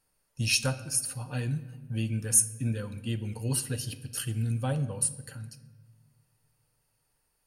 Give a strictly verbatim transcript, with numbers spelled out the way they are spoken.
Die Stadt ist vor allem wegen des in der Umgebung großflächig betriebenen Weinbaus bekannt.